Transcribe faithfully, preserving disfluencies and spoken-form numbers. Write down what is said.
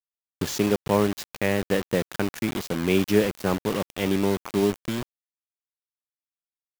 Singaporeans care that their country is a major example of animal cruelty?